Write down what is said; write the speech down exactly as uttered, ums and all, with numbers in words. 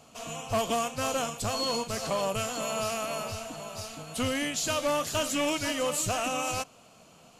آقا نرم تمام کارم تو این شبا خزونی و سر